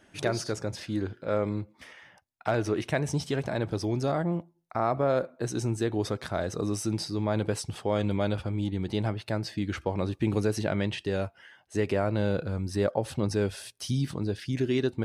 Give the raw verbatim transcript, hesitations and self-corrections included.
Ganz, ganz, ganz viel. Ähm, also ich kann jetzt nicht direkt eine Person sagen, aber es ist ein sehr großer Kreis. Also es sind so meine besten Freunde, meine Familie, mit denen habe ich ganz viel gesprochen. Also ich bin grundsätzlich ein Mensch, der sehr gerne ähm, sehr offen und sehr tief und sehr viel redet mit